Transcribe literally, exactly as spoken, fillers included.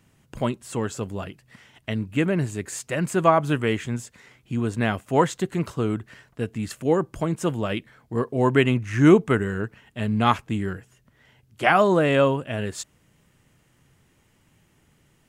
point source of light. And given his extensive observations, he was now forced to conclude that these four points of light were orbiting Jupiter and not the Earth. Galileo and his